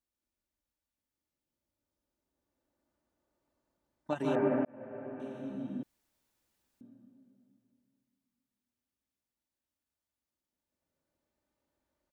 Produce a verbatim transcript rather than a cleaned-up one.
Varian.